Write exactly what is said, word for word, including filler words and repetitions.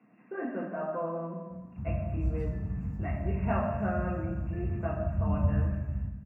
So it's a double experience. Like you helped her reduce some soreness